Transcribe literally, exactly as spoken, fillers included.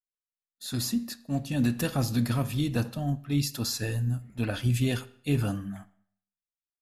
Ce site contient des terrasses de gravier datant Pléistocène, de la rivière Avon.